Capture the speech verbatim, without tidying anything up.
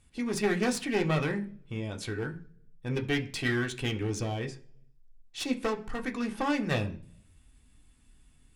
"He was here yesterday, Mother," he answered her, and the big tears came to his eyes. "She felt perfectly fine then."